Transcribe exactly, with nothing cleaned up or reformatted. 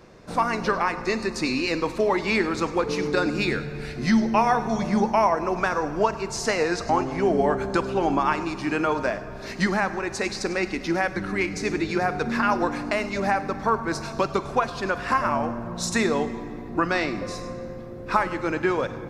Find your identity in the four years of what you've done here. You are who you are no matter what it says on your diploma. I need you to know that. You have what it takes to make it. You have the creativity, you have the power, and you have the purpose. But the question of how still remains. How are you going to do it?